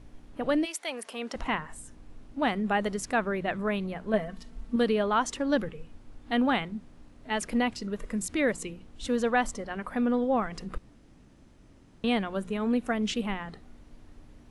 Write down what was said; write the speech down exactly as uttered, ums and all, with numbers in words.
Yet when these things came to pass, when, by the discovery that Vrain yet lived, Lydia lost her liberty, and when, as connected with a conspiracy, she was arrested on a criminal warrant, and Diana was the only friend she had.